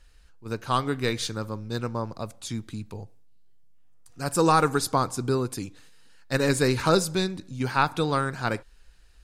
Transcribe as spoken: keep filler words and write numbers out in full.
with a congregation of a minimum of two people. That's a lot of responsibility. And as a husband, you have to learn how to